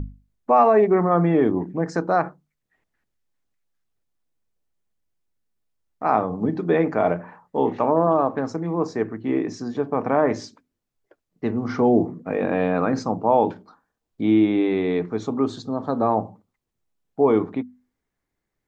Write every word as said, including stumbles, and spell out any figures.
Fala, Igor, meu amigo. Como é que você tá? Ah, muito bem, cara. Ô, tava pensando em você, porque esses dias para trás teve um show é, lá em São Paulo e foi sobre o System of a Down. Pô, eu fiquei.